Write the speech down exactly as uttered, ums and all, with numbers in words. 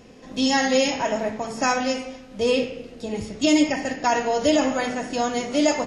Díganle a los responsables de quienes se tienen que hacer cargo de las urbanizaciones, de la